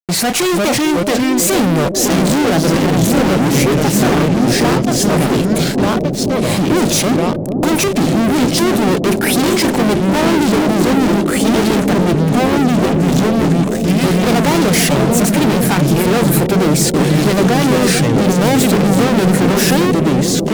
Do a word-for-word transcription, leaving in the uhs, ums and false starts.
Facente, facente, segno, segno, abrogazione, uscita, uscita, sovente. Invece, concepire il metodo e quiete come polli del bisogno di quiete, come polli del bisogno di quiete. Nella Gaia Scienza, scrive infatti il filosofo tedesco, nella Gaia Scienza, il nostro bisogno di conoscenza tedesco,